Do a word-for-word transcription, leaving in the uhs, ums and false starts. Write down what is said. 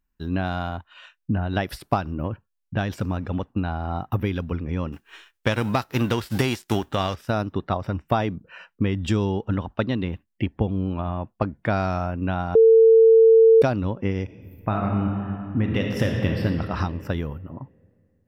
na na lifespan, no? Dahil sa mga gamot na available ngayon. Pero back in those days, two thousand, two thousand five, medyo ano ka pa niyan eh, tipong uh, pagka na ka, no, eh parang may death sentence na nakahang sa'yo, no?